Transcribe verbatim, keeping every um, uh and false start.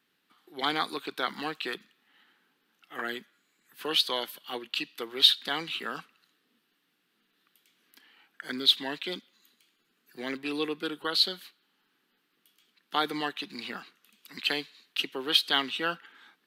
why not look at that market? All right, first off, I would keep the risk down here. And this market, you want to be a little bit aggressive? Buy the market in here, okay? Keep a risk down here.